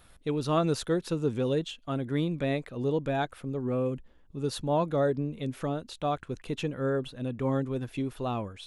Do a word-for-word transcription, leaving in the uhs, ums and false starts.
It was on the skirts of the village, on a green bank a little back from the road, with a small garden in front stocked with kitchen herbs and adorned with a few flowers.